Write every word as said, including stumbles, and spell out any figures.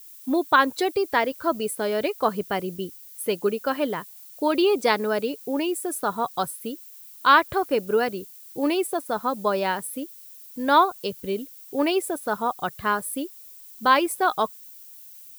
ମୁଁ ପାଞ୍ଚଟି ତାରିଖ ବିଷୟରେ କହିପାରିବି, ସେଗୁଡ଼ିକ ହେଲା କୋଡ଼ିଏ ଜାନୁଆରୀ ଉଣେଇଶଶହ ଅଶୀ, ଆଠ ଫେବୃଆରୀ ଉଣେଇଶଶହ ବୟାଅଶୀ, ନଅ ଏପ୍ରିଲ ଉଣେଇଶଶହ ଅଠାଅଶୀ, ବାଇଶ ଅକ୍